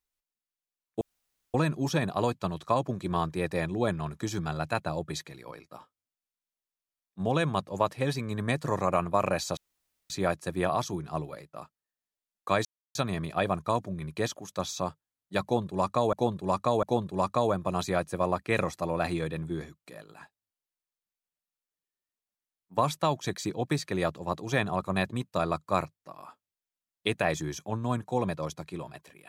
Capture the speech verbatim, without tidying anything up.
Olen usein aloittanut kaupunkimaantieteen luennon kysymällä tätä opiskelijoilta. Molemmat ovat Helsingin metroradan varressa sijaitsevia asuinalueita. Kaisaniemi aivan kaupungin keskustassa ja Kontula, kaue, Kontula, kaue, Kontula kauempana sijaitsevalla kerrostalolähiöiden vyöhykkeellä. Vastaukseksi opiskelijat ovat usein alkaneet mittailla karttaa. Etäisyys on noin kolmetoista kilometriä.